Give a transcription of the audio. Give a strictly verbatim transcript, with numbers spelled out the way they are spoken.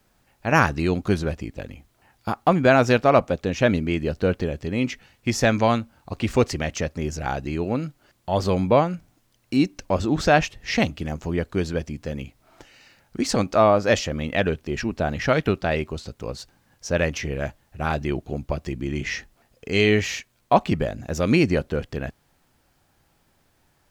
rádión közvetíteni. Amiben azért alapvetően semmi média történeti nincs, hiszen van, aki foci meccset néz rádión, azonban itt az úszást senki nem fogja közvetíteni. Viszont az esemény előtt és utáni sajtótájékoztató az szerencsére rádiókompatibilis. És akiben ez a médiatörténet